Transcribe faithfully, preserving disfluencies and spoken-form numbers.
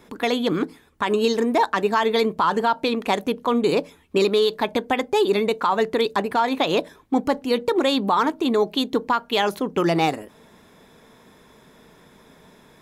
பாதுகாப்புகளையும் பணியிலிருந்த அதிகாரிகளின் பாதுகாப்பையும் கருத்தில் கொண்டு நிலைமையை கட்டுப்படுத்த இரண்டு காவல்துறை அதிகாரிகள் முப்பத்தி எட்டு முறை வானத்தை நோக்கி துப்பாக்கியால் சுட்டுள்ளனர்.